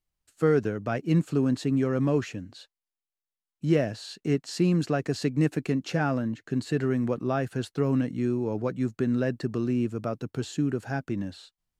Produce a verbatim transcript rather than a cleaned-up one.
further by influencing your emotions. Yes, it seems like a significant challenge considering what life has thrown at you or what you've been led to believe about the pursuit of happiness.